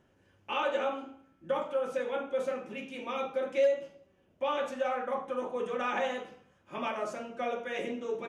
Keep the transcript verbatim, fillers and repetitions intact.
आज हम डॉक्टर से वन परसेंट फ्री की मांग करके पांच हजार डॉक्टरों को जोड़ा है। हमारा संकल्प है हिंदू